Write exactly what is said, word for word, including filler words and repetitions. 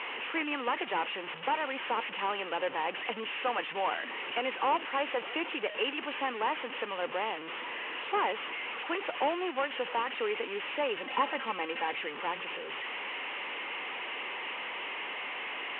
premium luggage options, buttery soft Italian leather bags, and so much more. And it's all priced at fifty to eighty percent less than similar brands. Plus, Quince only works with factories that use safe and ethical manufacturing practices.